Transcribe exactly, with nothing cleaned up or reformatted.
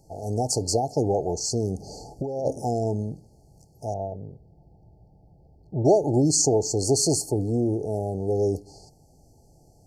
And that's exactly what we're seeing. Well, um, um, what resources, this is for you, and really,